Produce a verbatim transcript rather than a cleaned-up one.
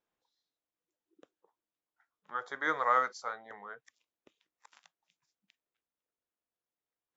а тебе нравится аниме